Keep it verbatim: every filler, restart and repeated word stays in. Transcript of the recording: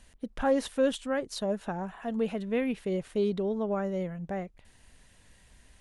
It pays first rate so far, and we had very fair feed all the way there and back.